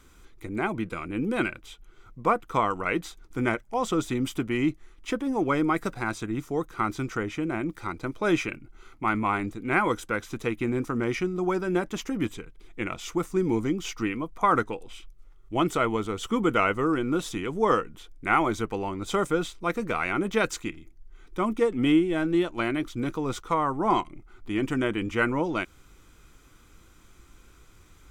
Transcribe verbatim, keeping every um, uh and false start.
can now be done in minutes. But, Carr writes, the net also seems to be chipping away my capacity for concentration and contemplation. My mind now expects to take in information the way the net distributes it, in a swiftly moving stream of particles. Once I was a scuba diver in the sea of words. Now I zip along the surface like a guy on a jet ski. Don't get me and the Atlantic's Nicholas Carr wrong. The Internet in general and